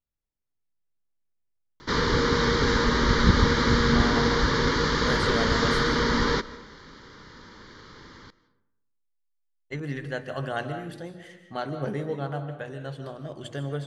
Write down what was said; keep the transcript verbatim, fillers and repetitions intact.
वैसे वाला बस। ये भी रिलेट जाते हैं और गाने भी उस टाइम, मालूम भले ही वो गाना आपने पहले ना सुना हो ना, उस टाइम अगर